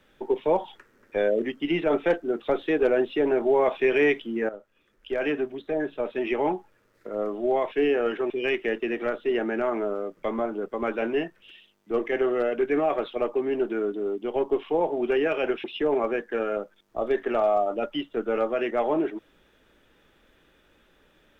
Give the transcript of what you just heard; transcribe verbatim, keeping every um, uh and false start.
Fort. Euh, elle utilise en fait le tracé de l'ancienne voie ferrée qui, euh, qui allait de Boussens à Saint-Giron, euh, voie fait euh, Jean Ferré qui a été déclassée il y a maintenant euh, pas mal, pas mal d'années. Donc elle, elle démarre sur la commune de, de, de Roquefort, où d'ailleurs elle fonctionne avec, euh, avec la, la piste de la Vallée-Garonne.